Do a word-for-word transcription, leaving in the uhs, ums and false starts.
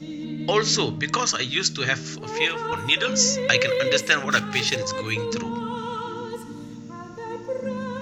Also, because I used to have a fear for needles, I can understand what a patient is going through.